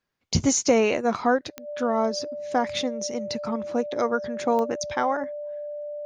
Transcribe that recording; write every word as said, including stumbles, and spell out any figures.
To this day, the Heart draws factions into conflict over control of its power.